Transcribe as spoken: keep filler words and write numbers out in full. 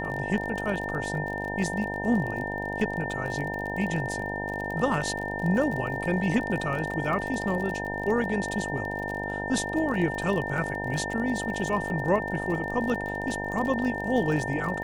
of the hypnotized person is the only hypnotizing agency. Thus, no one can be hypnotized without his knowledge or against his will. The story of telepathic mysteries, which is often brought before the public, is probably always the outcome